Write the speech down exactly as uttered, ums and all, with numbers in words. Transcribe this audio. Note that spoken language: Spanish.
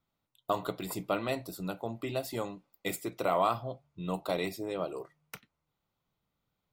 Aunque principalmente es una compilación, este trabajo no carece de valor.